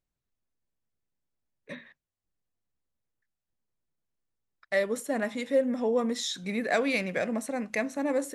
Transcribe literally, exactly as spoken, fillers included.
آه، بص انا في فيلم هو مش جديد قوي يعني بقاله مثلا كام سنة بس